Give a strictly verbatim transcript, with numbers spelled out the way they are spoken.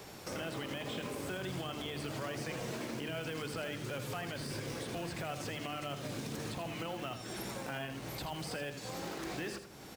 As we mentioned, thirty-one years of racing. You know, there was a, a famous sports car team owner, Tom Milner, and Tom said, this